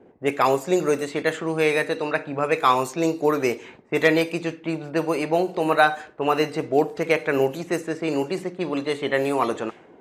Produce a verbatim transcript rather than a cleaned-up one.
যে কাউন্সেলিং রয়েছে সেটা শুরু হয়ে গেছে। তোমরা কিভাবে কাউন্সেলিং করবে সেটা নিয়ে কিছু টিপস দেবো এবং তোমরা তোমাদের যে বোর্ড থেকে একটা নোটিশ এসেছে সেই নোটিশে কী বলেছে সেটা নিয়েও আলোচনা।